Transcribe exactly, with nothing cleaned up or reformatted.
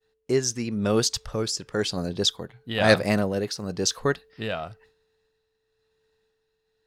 is the most posted person on the Discord. Yeah. I have analytics on the Discord. Yeah.